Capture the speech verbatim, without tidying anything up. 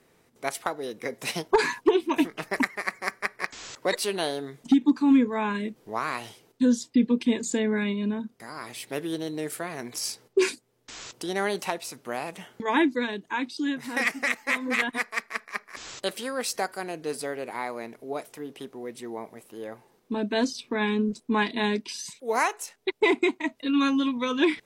That's probably a good thing. Oh my God. What's your name? People call me Rye. Why? Because people can't say Rihanna. Gosh, maybe you need new friends. Do you know any types of bread? Rye bread. Actually, I've had people tell me that. If you were stuck on a deserted island, what three people would you want with you? My best friend, my ex. What? And my little brother.